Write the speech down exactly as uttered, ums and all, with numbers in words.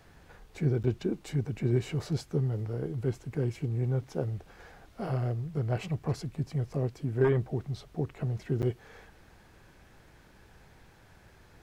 to the to the judicial system and the investigation unit and um, the National Prosecuting Authority. Very important support coming through there.